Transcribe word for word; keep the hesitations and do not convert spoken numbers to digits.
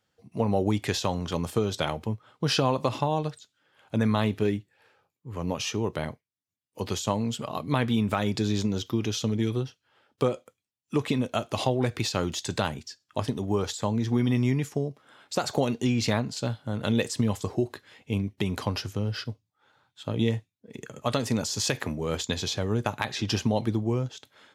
one of my weaker songs on the first album was Charlotte the Harlot. And then maybe, well, I'm not sure about other songs. Maybe Invaders isn't as good as some of the others. But looking at the whole episodes to date, I think the worst song is Women in Uniform. So that's quite an easy answer and, and lets me off the hook in being controversial. So, yeah, I don't think that's the second worst necessarily. That actually just might be the worst.